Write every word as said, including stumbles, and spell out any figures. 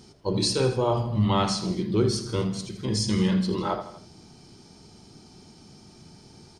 Observar um máximo de dois campos de conhecimento na